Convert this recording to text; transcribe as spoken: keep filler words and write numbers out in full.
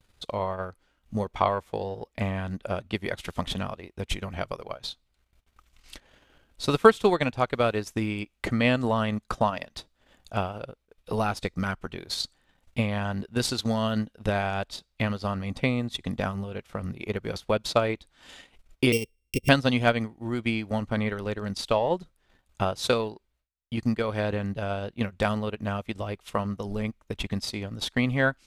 are more powerful and uh, give you extra functionality that you don't have otherwise. So the first tool we're going to talk about is the command line client, uh, Elastic MapReduce. And this is one that Amazon maintains. You can download it from the A W S website. It depends on you having Ruby one point eight or later installed. Uh, so you can go ahead and uh, you know, download it now if you'd like from the link that you can see on the screen here.